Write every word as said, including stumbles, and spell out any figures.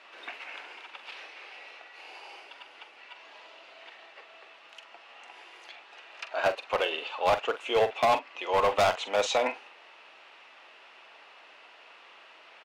I had to put a electric fuel pump, the Autovax missing.